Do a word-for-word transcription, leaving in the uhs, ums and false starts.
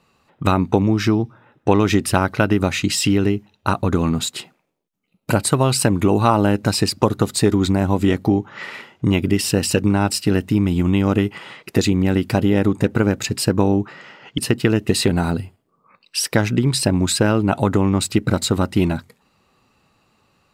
vám pomůžu položit základy vaší síly a odolnosti. Pracoval jsem dlouhá léta se sportovci různého věku, někdy se sedmnáctiletými juniory, kteří měli kariéru teprve před sebou, i třicetiletými profesionály. S každým jsem musel na odolnosti pracovat jinak.